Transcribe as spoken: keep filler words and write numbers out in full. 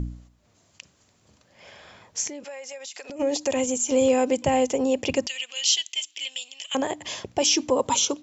Слепая девочка думает, что родители ее обитают. Они ей приготовили большой тест пельменей. Она пощупала, пощупала.